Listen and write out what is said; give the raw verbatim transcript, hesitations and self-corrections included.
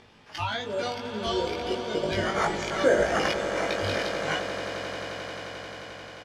I don't know if there is